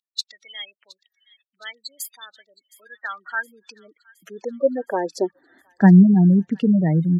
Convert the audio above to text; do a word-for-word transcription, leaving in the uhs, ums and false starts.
ഇഷ്ടത്തിലായപ്പോൾ ബൈജൂസ് സ്ഥാപകൻ ഒരു town hall മീറ്റിംഗിൽ വിതുമ്പുന്ന കാഴ്ച കണ്ണു നനയിപ്പിക്കുന്നതായിരുന്നു.